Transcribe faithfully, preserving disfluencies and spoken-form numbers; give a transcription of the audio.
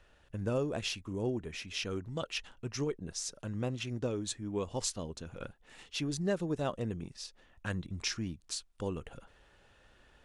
And though as she grew older she showed much adroitness in managing those who were hostile to her, she was never without enemies, and intrigues followed her.